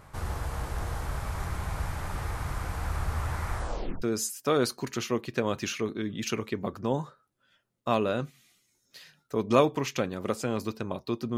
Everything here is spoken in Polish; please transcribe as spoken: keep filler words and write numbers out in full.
To jest, to jest kurczę szeroki temat i, szerokie, i szerokie bagno, ale to dla uproszczenia, wracając do tematu, to bym